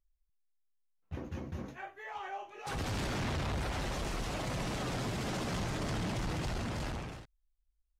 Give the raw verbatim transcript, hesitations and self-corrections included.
F B I, open up!